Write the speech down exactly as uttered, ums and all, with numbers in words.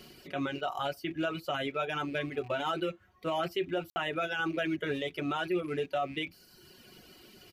Comment Asif लब साहिबा का नाम का वीडियो बना दो। तो आसिफ लब साहिबा का नाम का वीडियो लेके मैं वीडियो तो आप देख